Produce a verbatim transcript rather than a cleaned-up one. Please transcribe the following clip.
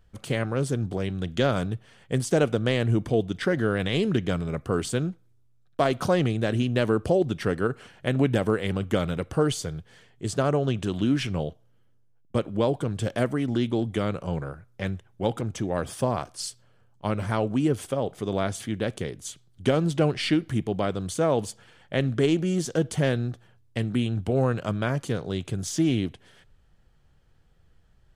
cameras and blame the gun instead of the man who pulled the trigger and aimed a gun at a person by claiming that he never pulled the trigger and would never aim a gun at a person is not only delusional, but welcome to every legal gun owner and welcome to our thoughts on how we have felt for the last few decades. Guns don't shoot people by themselves, and babies attend and being born immaculately conceived